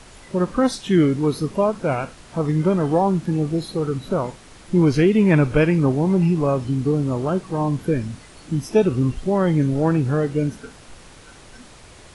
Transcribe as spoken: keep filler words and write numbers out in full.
What oppressed Jude was the thought that, having done a wrong thing of this sort himself, he was aiding and abetting the woman he loved in doing a like wrong thing, instead of imploring and warning her against it.